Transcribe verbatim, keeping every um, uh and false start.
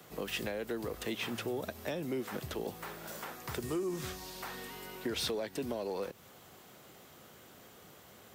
motion editor, rotation tool, and movement tool to move your selected model